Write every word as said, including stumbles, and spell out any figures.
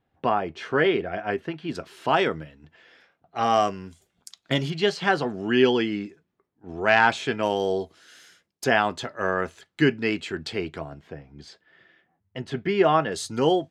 by trade. I, I think he's a fireman. Um, and he just has a really rational, down-to-earth, good-natured take on things. And to be honest, Noel